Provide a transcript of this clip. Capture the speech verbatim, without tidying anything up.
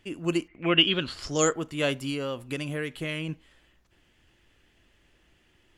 would it were to even flirt with the idea of getting Harry Kane,